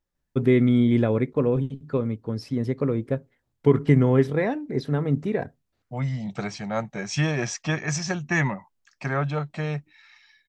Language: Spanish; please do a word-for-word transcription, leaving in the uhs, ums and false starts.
de mi labor ecológica, o de mi conciencia ecológica, porque no es real, es una mentira. Uy, impresionante. Sí, es que ese es el tema. Creo yo que